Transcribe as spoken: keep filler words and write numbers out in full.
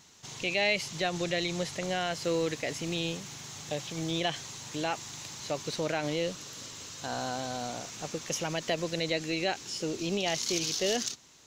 Okay guys, jam pun dah lima setengah. So dekat sini sunyi lah, gelap. So aku seorang je. uh, Apa keselamatan pun kena jaga juga. So ini hasil kita.